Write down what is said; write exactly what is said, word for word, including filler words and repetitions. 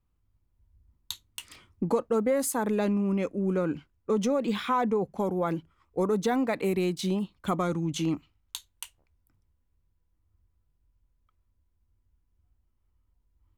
Goɗɗo be sarla nune ulol ɗo joɗi ha dow korwal oɗo janga ɗereji kabaruji.